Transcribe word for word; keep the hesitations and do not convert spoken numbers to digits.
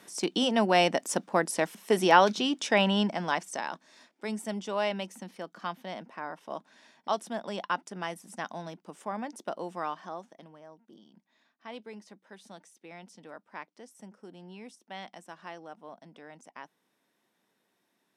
to eat in a way that supports their physiology, training, and lifestyle, brings them joy, and makes them feel confident and powerful. Ultimately optimizes not only performance, but overall health and well-being. Heidi brings her personal experience into her practice, including years spent as a high-level endurance athlete.